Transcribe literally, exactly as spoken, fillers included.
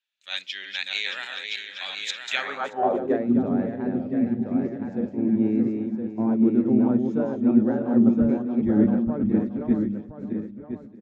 And during that era, I was going for the games I had for several years. I would have almost certainly ran on the pitch during the protest.